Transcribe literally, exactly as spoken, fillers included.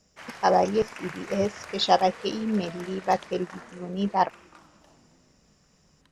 خبری سی بی اس که شبکه‌ای ملی و تلویزیونی در